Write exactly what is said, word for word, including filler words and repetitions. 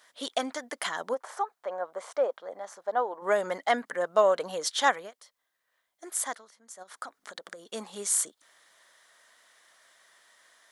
He entered the cab with something of the stateliness of an old Roman emperor boarding his chariot, and settled himself comfortably in his seat.